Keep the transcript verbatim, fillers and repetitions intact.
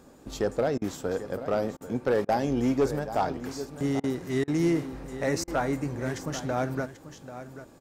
É para isso, é, é para empregar em ligas metálicas. E ele é extraído em grande quantidade.